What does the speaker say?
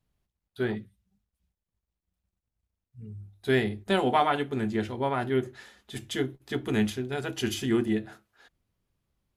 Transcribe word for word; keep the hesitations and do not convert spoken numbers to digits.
对，嗯，对，但是我爸妈就不能接受，我爸妈就就就就不能吃，他他只吃油碟。